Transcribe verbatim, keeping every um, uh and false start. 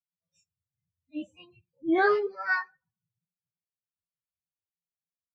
I think no more.